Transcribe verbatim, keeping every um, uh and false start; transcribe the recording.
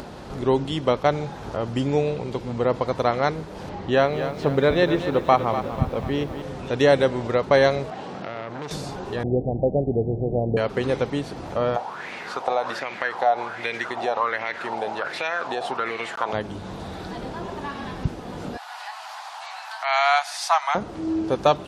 grogi, bahkan uh, bingung untuk beberapa keterangan yang sebenarnya dia sudah paham, tapi tadi ada beberapa yang uh, miss yang dia sampaikan tidak sesuai sama B A P-nya, tapi uh, setelah disampaikan dan dikejar oleh hakim dan jaksa, dia sudah luruskan lagi. Uh, sama, tetap